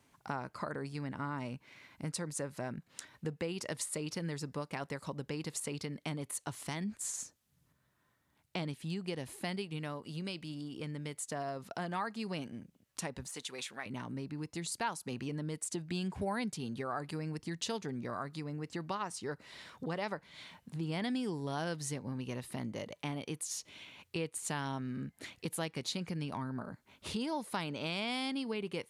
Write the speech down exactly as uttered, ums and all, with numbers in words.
uh, Carter, you and I, in terms of um, the bait of Satan. There's a book out there called The Bait of Satan, and it's offense. And if you get offended, you know, you may be in the midst of an arguing type of situation right now, maybe with your spouse, maybe in the midst of being quarantined, you're arguing with your children, you're arguing with your boss, you're whatever. The enemy loves it when we get offended. And it's, it's, um, it's like a chink in the armor. He'll find any way to get